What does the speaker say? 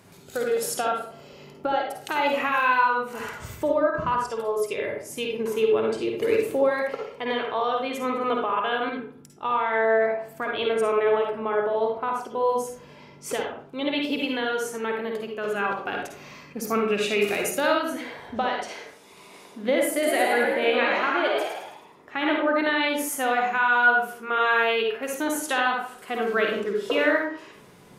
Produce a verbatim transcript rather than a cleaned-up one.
produce stuff. But I have four pasta bowls here. So you can see one, two, three, four. And then all of these ones on the bottom are from Amazon. They're like marble pasta bowls. So I'm gonna be keeping those. I'm not gonna take those out, but just wanted to show you guys those. But this is everything. I have it kind of organized. So I have my Christmas stuff kind of right in through here.